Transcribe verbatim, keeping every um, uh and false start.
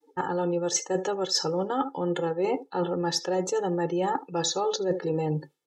a la Universitat de Barcelona, on rebé el mestratge de Marià Bassols de Climent.